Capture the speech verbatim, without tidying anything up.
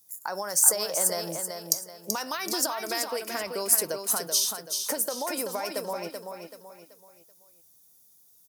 I want to say, and, say then, and then, and then my mind just my automatically, automatically kind of goes, to the punch. Because the more you write, the more you, the more you, the more you, the more you